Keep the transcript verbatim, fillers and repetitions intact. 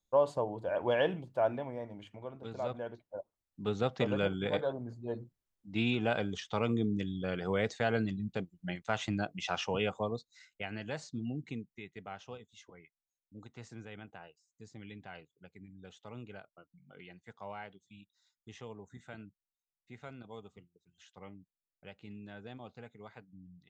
دراسه وتع... وعلم تتعلمه، يعني مش مجرد انت بتلعب بالظبط. لعبه. بالظبط فده ال- كانت ال- مفاجاه بالنسبه لي. دي لا، الشطرنج من ال- الهوايات فعلا اللي انت ما ينفعش انها مش عشوائيه خالص. يعني الرسم ممكن ت- تبقى عشوائي فيه شويه، ممكن ترسم زي ما انت عايز، ترسم اللي انت عايزه، لكن الشطرنج لا، يعني في قواعد وفي في شغل وفي فن، في فن برضه في ال- في الشطرنج. لكن زي ما قلت لك، الواحد